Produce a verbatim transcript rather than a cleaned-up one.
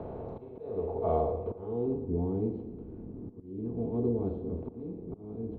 Uh, brown, white, green, or otherwise uh, funny. Uh,